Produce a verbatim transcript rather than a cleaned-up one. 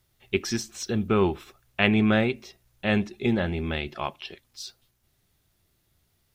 exists in both animate and inanimate objects.